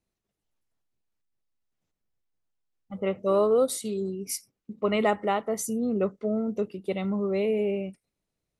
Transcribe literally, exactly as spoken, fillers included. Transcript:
Entre todos y s- poner la plata así, los puntos que queremos ver,